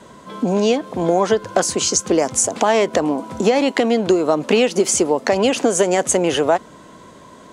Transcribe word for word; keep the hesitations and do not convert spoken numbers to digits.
не может осуществляться. Поэтому я рекомендую вам прежде всего, конечно, заняться межеванием.